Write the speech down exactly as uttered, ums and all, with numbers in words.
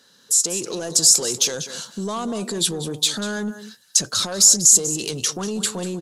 state legislature, lawmakers will return to Carson City in twenty twenty